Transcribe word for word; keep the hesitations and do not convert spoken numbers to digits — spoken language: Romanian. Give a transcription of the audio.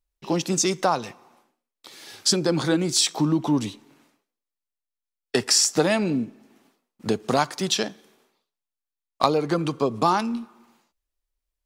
conștiinței tale. Suntem hrăniți cu lucruri extrem de practice, alergăm după bani,